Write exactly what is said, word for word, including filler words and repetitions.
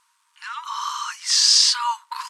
Oh, he's so